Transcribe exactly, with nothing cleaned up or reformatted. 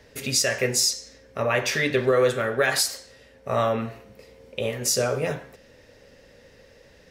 fifty seconds. Um, I treated the row as my rest. Um, and so, yeah.